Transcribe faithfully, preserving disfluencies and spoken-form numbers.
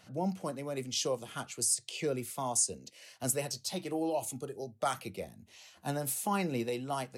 At one point, they weren't even sure if the hatch was securely fastened, and so they had to take it all off and put it all back again. And then finally, they light the